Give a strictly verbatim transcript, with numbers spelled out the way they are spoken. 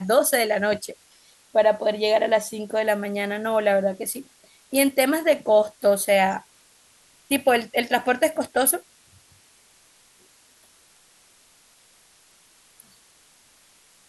doce de la noche para poder llegar a las cinco de la mañana. No, la verdad que sí. Y en temas de costo, o sea, tipo, el, el transporte es costoso.